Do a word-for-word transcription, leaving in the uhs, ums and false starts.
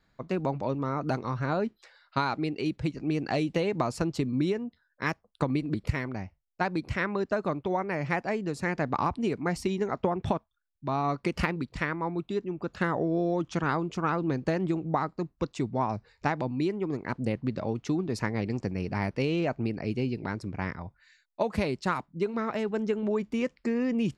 ទេបងប្អូនមកដឹងអស់ហើយហើយអត់មាន epic អត់មានអីទេបើសិនជាមានអាចក៏មាន big time ដែរតែ big time មើលទៅក៏អត់ទាន់ដែរហេតុអីដោយសារតែប្រអប់នេះ Messi នឹងអត់ទាន់ផុតបើគេថែម big time មកមួយទៀតខ្ញុំគិតថាអូច្រើនច្រើនមែនតើយើងបើកទៅពិតជាវល់តែបើមានខ្ញុំនឹង update វីដេអូជូនដោយសារថ្ងៃហ្នឹងតនេដែរទេអត់មានអីទេយើងបានសម្រាប់អូខេចប់យើងមក event យើងមួយទៀតគឺនេះ